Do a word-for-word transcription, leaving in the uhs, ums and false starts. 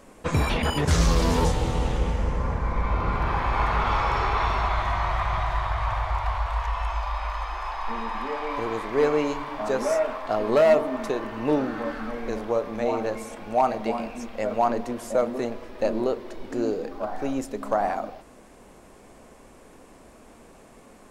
It was really just a love to move is what made us want to dance and want to do something that looked good, please the crowd.